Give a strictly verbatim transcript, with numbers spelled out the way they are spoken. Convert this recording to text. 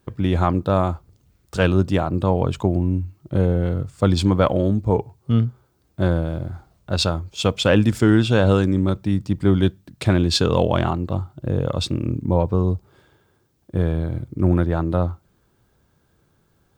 at blive ham, der drillede de andre over i skolen, øh, for ligesom at være ovenpå. Mm. Øh, altså, så, så alle de følelser, jeg havde inde i mig, de, de blev lidt kanaliseret over i andre, øh, og sådan mobbede øh, nogle af de andre